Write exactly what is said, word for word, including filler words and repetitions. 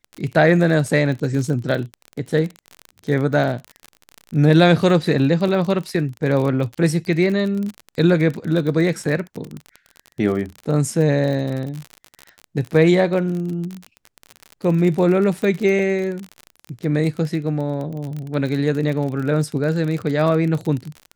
y estaba viendo, no sé, en Estación Central, ¿cachai? Que puta, no es la mejor opción, lejos la mejor opción, pero por los precios que tienen, es lo que, lo que podía acceder, po. Sí, obvio. Entonces, después ya con, con mi pololo fue que, que me dijo así como, bueno, que él ya tenía como problema en su casa y me dijo, ya vamos a irnos juntos.